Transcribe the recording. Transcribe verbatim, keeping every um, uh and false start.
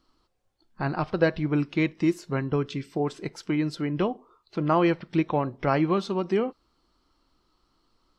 And after that you will get this Windows GeForce Experience window. So now you have to click on drivers over there.